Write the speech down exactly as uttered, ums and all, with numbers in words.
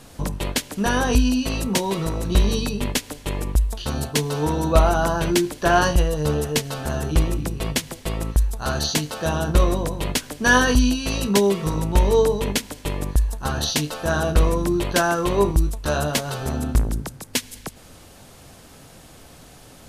ないものに希望は歌えない明日のないものも明日の歌を歌う